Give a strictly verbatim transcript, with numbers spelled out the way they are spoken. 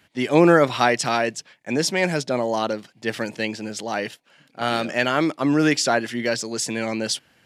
the owner of High Tides, and this man has done a lot of different things in his life. Um, yeah. And I'm I'm really excited for you guys to listen in on this.